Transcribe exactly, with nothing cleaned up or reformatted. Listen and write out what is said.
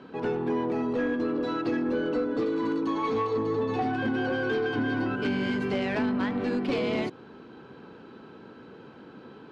Is there a man who cares?